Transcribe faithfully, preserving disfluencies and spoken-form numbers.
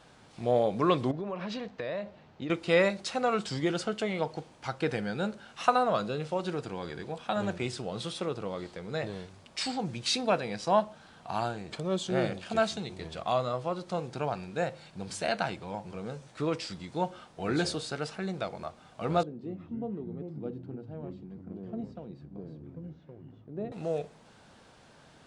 뭐 물론 녹음을 하실 때 이렇게 채널을 두 개를 설정해 갖고 받게 되면은 하나는 완전히 퍼즈로 들어가게 되고 하나는 네. 베이스 원소스로 들어가기 때문에 네. 추후 믹싱 과정에서 아 편할 수는 네, 편할 수는 있겠죠. 네. 아 나 퍼즈톤 들어봤는데 너무 세다 이거. 음. 그러면 그걸 죽이고 원래 그렇죠. 소스를 살린다거나 얼마든지 음. 한 번 녹음에 두 가지 톤을 사용할 수 있는 그런 네. 편의성은 있을 것 같습니다. 네. 근데 뭐